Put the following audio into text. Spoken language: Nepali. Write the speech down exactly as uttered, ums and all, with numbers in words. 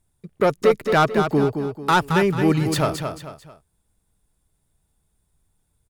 प्रत्येक टापुको आफ्नै बोली छ।